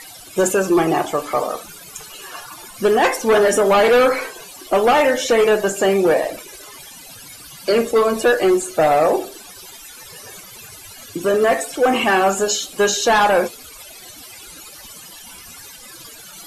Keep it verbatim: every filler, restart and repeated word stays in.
This is my natural color. The next one is a lighter, a lighter shade of the same wig. Influencer Inspo. The next one has the, sh the shadow.